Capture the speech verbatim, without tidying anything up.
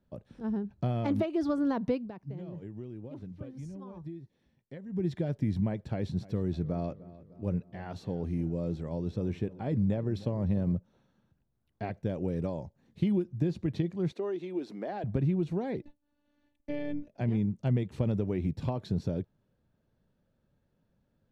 Uh-huh. Um, and Vegas wasn't that big back then. No, it really wasn't. It but was you know small. what, dude? Everybody's got these Mike Tyson stories about what an asshole he was or all this other shit. I never saw him act that way at all. He was this particular story, he was mad, but he was right. And I mean, I make fun of the way he talks and stuff.